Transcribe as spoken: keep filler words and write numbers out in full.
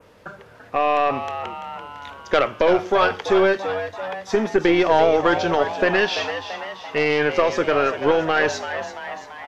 Um, it's got a bow front to it. Seems to be all original finish, and it's also got a real nice